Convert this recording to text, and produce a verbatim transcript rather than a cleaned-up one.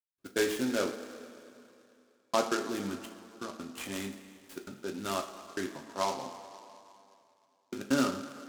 Location that moderately mature on change, but not a frequent problem. To him,